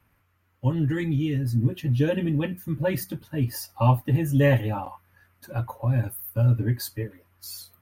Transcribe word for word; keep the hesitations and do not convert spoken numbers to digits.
Wandering years in which a journeyman went from place to place after his Leria to acquire further experience.